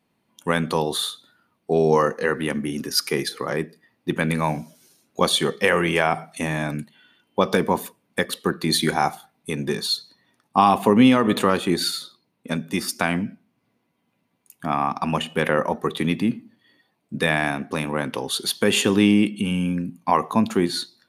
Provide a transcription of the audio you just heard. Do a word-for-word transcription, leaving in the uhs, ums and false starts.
rentals or Airbnb in this case, right? Depending on what's your area and what type of expertise you have in this. Uh, for me, arbitrage is at this time uh, a much better opportunity than playing rentals, especially in our countries